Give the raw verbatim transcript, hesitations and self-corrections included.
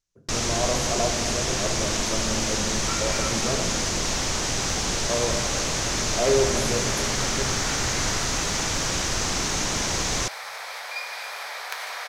لما اعرف العب بالظبط ابدا استنى لما اوقف الزمن. اه. ايوه بالظبط.